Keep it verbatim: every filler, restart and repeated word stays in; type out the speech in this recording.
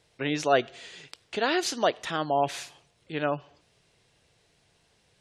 And he's like, could I have some like time off, you know?